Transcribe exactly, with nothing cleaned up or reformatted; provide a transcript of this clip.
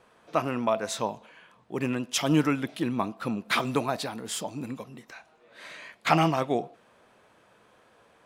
다는 말에서 우리는 전율을 느낄 만큼 감동하지 않을 수 없는 겁니다. 가난하고